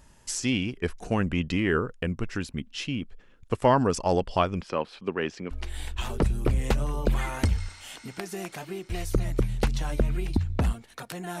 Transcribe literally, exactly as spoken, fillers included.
C. If corn be dear and butcher's meat cheap, the farmers all apply themselves to the raising of how to get over.